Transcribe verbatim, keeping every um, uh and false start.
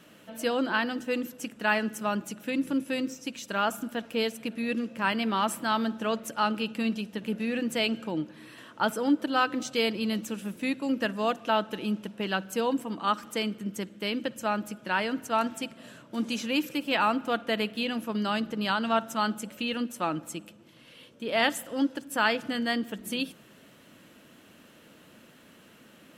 Aktion einundfünfzig dreiundzwanzig fünfundfünfzig Straßenverkehrsgebühren keine Maßnahmen trotz angekündigter Gebührensenkung. Als Unterlagen stehen Ihnen zur Verfügung der Wortlaut der Interpellation vom achtzehnten September zweitausenddreiundzwanzig und die schriftliche Antwort der Regierung vom neunten Januar zweitausendvierundzwanzig. Die Erstunterzeichnenden verzichten